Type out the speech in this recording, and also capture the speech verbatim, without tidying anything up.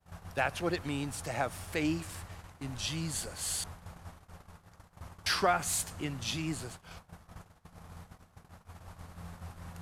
That's what it means to have faith in Jesus. Trust in Jesus.